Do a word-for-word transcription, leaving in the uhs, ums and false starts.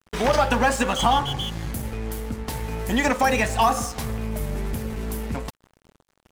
But what about the rest of us, huh? And you're gonna fight against us?